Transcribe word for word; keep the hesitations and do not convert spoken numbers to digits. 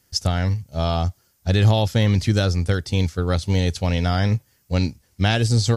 this time. Uh, I did Hall of Fame in two thousand thirteen for WrestleMania twenty-nine when Madison